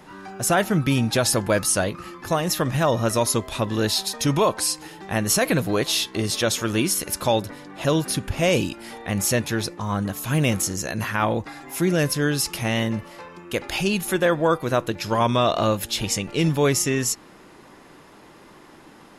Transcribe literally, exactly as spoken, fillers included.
Aside from being just a website, Clients from Hell has also published two books, and the second of which is just released. It's called Hell to Pay and centers on finances and how freelancers can get paid for their work without the drama of chasing invoices.